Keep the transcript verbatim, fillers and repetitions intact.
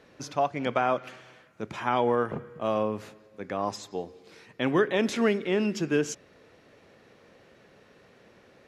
is talking about the power of the gospel. And we're entering into this